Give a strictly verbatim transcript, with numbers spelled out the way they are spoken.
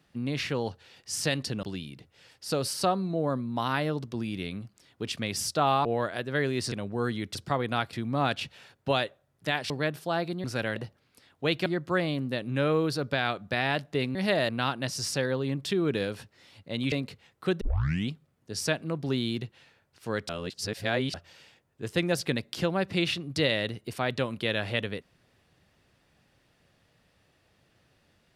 initial sentinel bleed. So some more mild bleeding, which may stop, or at the very least, it's going to worry you. It's probably not too much, but that red flag in your that are wake up your brain that knows about bad things in your head, not necessarily intuitive, and you think, could the, the sentinel bleed for a the thing that's going to kill my patient dead if I don't get ahead of it?